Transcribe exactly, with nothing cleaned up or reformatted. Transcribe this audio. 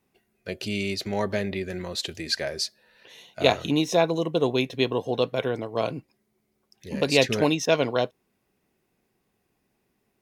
Like, he's more bendy than most of these guys. Yeah, um, he needs to add a little bit of weight to be able to hold up better in the run. Yeah, but he had twenty-seven reps.